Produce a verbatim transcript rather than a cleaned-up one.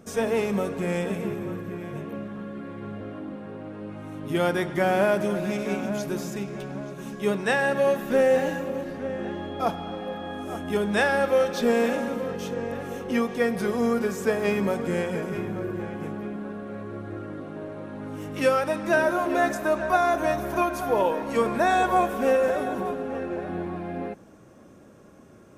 Same again. You're the God who heals the sick. You never fail. You never change. You can do the same again. You're the God who makes the barren fruitful. You never fail.